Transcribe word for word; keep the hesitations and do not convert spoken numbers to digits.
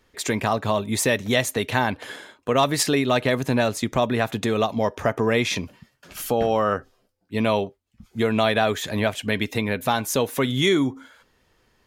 drink alcohol. You said, yes, they can. But obviously, like everything else, you probably have to do a lot more preparation for, you know, your night out, and you have to maybe think in advance. So for you,